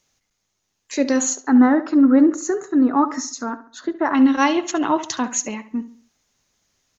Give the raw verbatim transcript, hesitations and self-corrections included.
Für das American Wind Symphony Orchestra schrieb er eine Reihe von Auftragswerken.